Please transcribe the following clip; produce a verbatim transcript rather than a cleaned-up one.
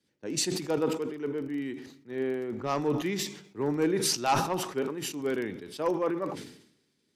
და ისეთი გადაწყვეტილებები გამოდის, რომელიც ლახავს ქვეყნის სუვერენიტეტს. საუბარი მაქვს